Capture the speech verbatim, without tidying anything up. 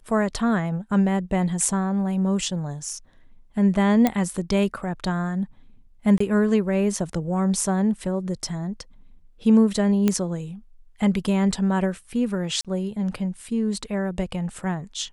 For a time, Ahmed Ben Hassan lay motionless, and then, as the day crept on, and the early rays of the warm sun filled the tent, he moved uneasily and began to mutter feverishly in confused Arabic and French.